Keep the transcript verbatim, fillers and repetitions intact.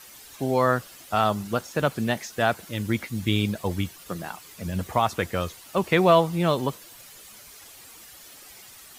for um, let's set up the next step and reconvene a week from now. And then the prospect goes, okay, well, you know, look.